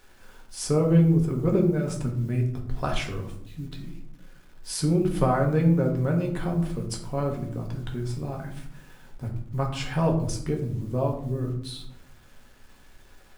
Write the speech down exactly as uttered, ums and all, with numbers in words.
serving with a willingness that made the pleasure of beauty, soon finding that many comforts quietly got into his life, that much help was given without words.